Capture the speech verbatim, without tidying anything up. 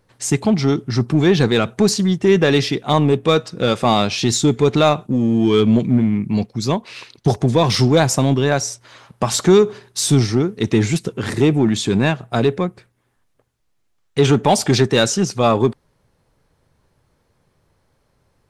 c'est quand je, je pouvais, j'avais la possibilité d'aller chez un de mes potes, enfin, euh, chez ce pote-là ou euh, mon, mon cousin, pour pouvoir jouer à San Andreas. Parce que ce jeu était juste révolutionnaire à l'époque. Et je pense que G T A six va reprendre